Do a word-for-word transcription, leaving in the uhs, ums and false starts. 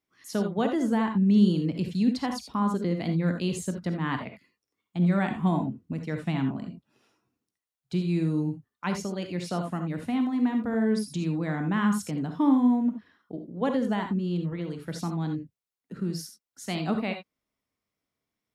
So what does that mean if you test positive and you're asymptomatic and you're at home with your family? Do you isolate yourself from your family members? Do you wear a mask in the home? What does that mean really for someone who's saying, okay,